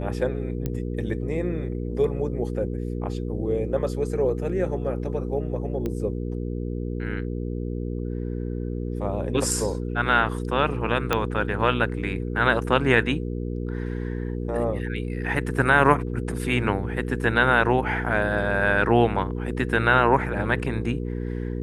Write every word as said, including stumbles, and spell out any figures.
عشان الاثنين دول مود مختلف عش... وانما سويسرا وايطاليا هم يعتبر هم هم بالظبط. امم فانت بص اختار. انا هختار هولندا وايطاليا، هقول لك ليه. انا ايطاليا دي اه يعني حته ان انا اروح بورتوفينو، حته ان انا اروح آه، روما، حته ان انا اروح الاماكن دي،